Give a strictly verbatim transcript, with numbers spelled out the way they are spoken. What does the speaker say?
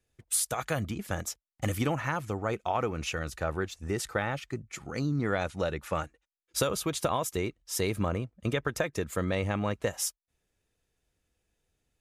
you're stuck on defense. And if you don't have the right auto insurance coverage, this crash could drain your athletic fund. So switch to Allstate, save money, and get protected from mayhem like this.